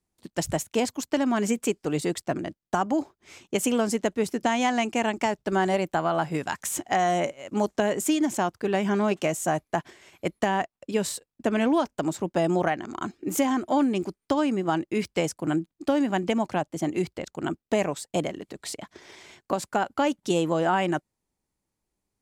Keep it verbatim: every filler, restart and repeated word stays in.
pystyttäisiin tästä keskustelemaan, niin sitten sit tulisi yksi tämmöinen tabu, ja silloin sitä pystytään jälleen kerran käyttämään eri tavalla hyväksi. Ää, mutta siinä sä oot kyllä ihan oikeassa, että, että jos tämmöinen luottamus rupeaa murenemaan, niin sehän on niin kuin toimivan yhteiskunnan, toimivan demokraattisen yhteiskunnan perusedellytyksiä, koska kaikki ei voi aina